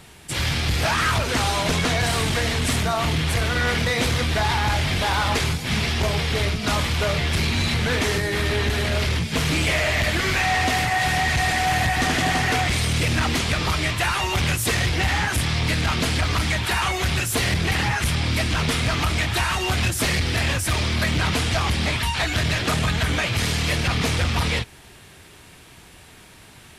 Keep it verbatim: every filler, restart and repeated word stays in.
I know there is no turning back now. You've broken up the demon. Yeah, man. Get up, come on, get down with the sickness. Get up, come on, get down with the sickness. Get up, come on, get down with the sickness. Open up your hate and let it open to me. Get up, come on, get